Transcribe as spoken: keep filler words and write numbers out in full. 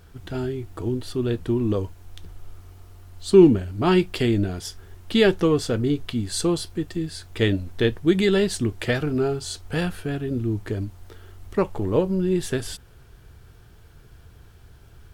Tai consuletulo. Sume, Maecenas, quiatos amici sospitis, centet vigiles lucernas perferin lucem, proculomnis est